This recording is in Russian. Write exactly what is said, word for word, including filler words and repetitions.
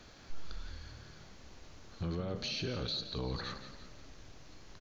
вообще астор